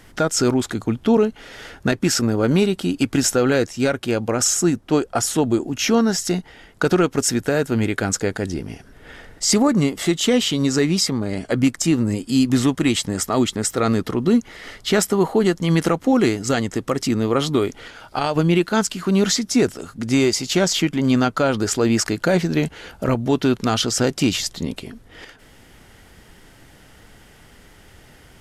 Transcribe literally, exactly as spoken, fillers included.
русской культуры, написанной в Америке и представляет яркие образцы той особой учености, которая процветает в Американской академии. Сегодня все чаще независимые, объективные и безупречные с научной стороны труды часто выходят не в метрополии, занятой партийной враждой, а в американских университетах, где сейчас чуть ли не на каждой славистской кафедре работают наши соотечественники.